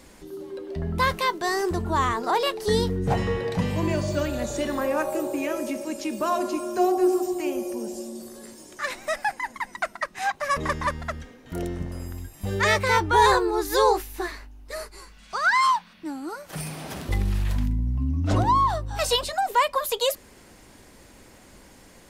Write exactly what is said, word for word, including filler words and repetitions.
Tá acabando, Koala. Olha aqui. O meu sonho é ser o maior campeão de futebol de todos os tempos. Acabamos, ufa! Oh! Não. Oh! A gente não vai conseguir...